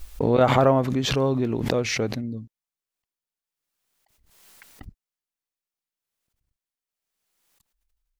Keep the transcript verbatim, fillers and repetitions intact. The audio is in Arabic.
ويا حرام ما فيكيش راجل وبتاع الشويتين دول.